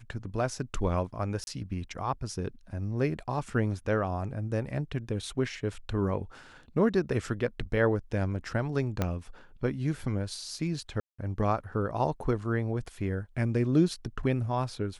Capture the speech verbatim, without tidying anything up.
to the Blessed Twelve on the sea beach opposite, and laid offerings thereon, and then entered their swiss shift to row. Nor did they forget to bear with them a trembling dove, but Euphemus seized her and brought her all quivering with fear, and they loosed the twin hawsers